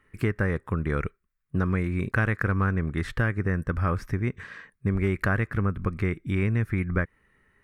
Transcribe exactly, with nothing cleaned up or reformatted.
ನಿಕೇತಾ ಯಕ್ಕುಂಡಿಯವರು. ನಮ್ಮ ಈ ಕಾರ್ಯಕ್ರಮ ನಿಮಗೆ ಇಷ್ಟ ಆಗಿದೆ ಅಂತ ಭಾವಿಸ್ತೀವಿ. ನಿಮಗೆ ಈ ಕಾರ್ಯಕ್ರಮದ ಬಗ್ಗೆ ಏನೇ ಫೀಡ್ಬ್ಯಾಕ್